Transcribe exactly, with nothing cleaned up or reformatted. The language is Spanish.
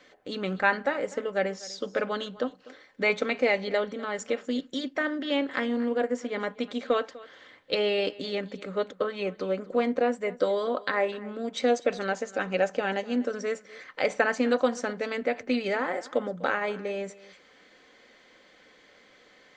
y me encanta, ese lugar es súper bonito. De hecho, me quedé allí la última vez que fui y también hay un lugar que se llama Tiki Hut. Eh, y en Tiki Hut, oye, tú encuentras de todo, hay muchas personas extranjeras que van allí, entonces están haciendo constantemente actividades como bailes,